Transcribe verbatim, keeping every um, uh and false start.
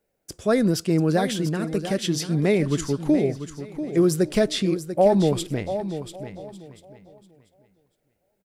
play in this game was actually not the catches he made, which were cool. It was the catch he almost made.